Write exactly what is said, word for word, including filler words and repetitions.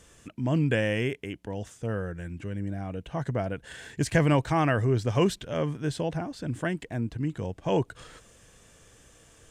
Monday, April third. And joining me now to talk about it is Kevin O'Connor, who is the host of This Old House, and Frank and Tamiko Polk.